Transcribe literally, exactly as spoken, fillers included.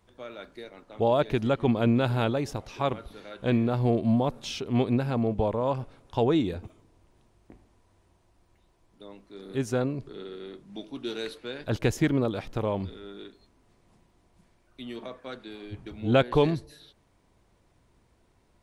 وأؤكد لكم أنها ليست حرب، إنه ماتش، إنها مباراة قوية. إذن الكثير من الاحترام لكم.